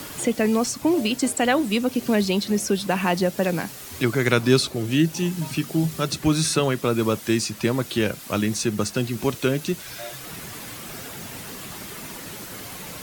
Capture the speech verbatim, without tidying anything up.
aceitar o nosso convite e estar ao vivo aqui com a gente no estúdio da Rádio Paraná. Eu que agradeço o convite e fico à disposição aí para debater esse tema que é, além de ser bastante importante,